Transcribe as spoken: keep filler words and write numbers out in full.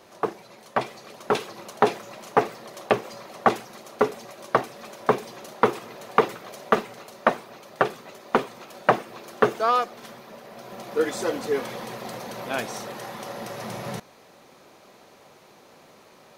Stop. thirty-seven two. Nice.